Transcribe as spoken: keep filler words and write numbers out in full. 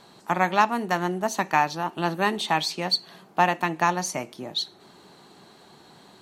Arreglaven davant de sa casa les grans xàrcies per a tancar les séquies.